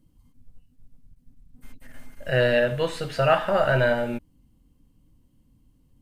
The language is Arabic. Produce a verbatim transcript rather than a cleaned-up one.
أه بص، بصراحة أنا